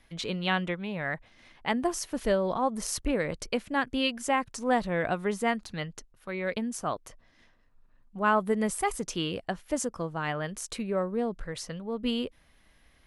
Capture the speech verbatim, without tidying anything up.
in yonder mirror, and thus fulfill all the spirit, if not the exact letter, of resentment for your insult, while the necessity of physical violence to your real person will be